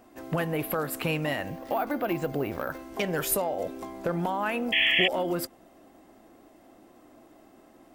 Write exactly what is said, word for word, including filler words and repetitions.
when they first came in. Well, everybody's a believer in their soul. Their mind will always